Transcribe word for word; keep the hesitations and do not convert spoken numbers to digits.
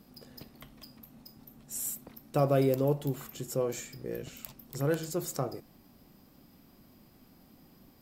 stada jenotów czy coś, wiesz, zależy co wstawię.